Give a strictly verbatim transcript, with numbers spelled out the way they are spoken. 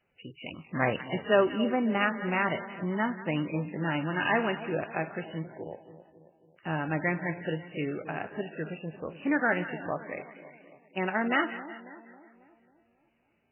teaching. Right. And so even mathematics, nothing is denying. When I went to a, a Christian school, uh, my grandparents put us to uh, put us to a Christian school, kindergarten to twelfth grade, and our math